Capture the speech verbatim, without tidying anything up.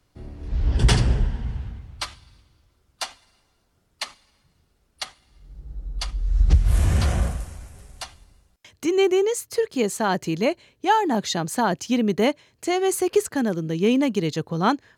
Dinlediğiniz Türkiye saatiyle yarın akşam saat yirmide T V sekiz kanalında yayına girecek olan